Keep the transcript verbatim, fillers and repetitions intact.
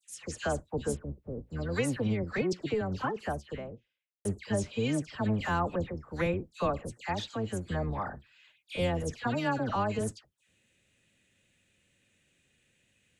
successful business person. And the reason he agreed to be on the podcast today is because he's coming out with a great book. It's actually his memoir. And it's coming out in August.